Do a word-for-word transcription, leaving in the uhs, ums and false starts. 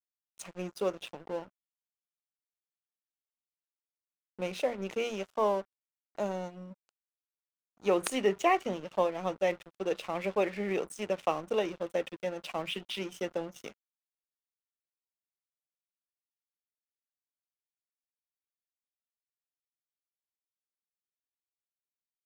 才可以做得成功。没事儿，你可以以后，嗯，有自己的家庭以后，然后再逐步的尝试，或者是有自己的房子了以后，再逐渐的尝试制一些东西。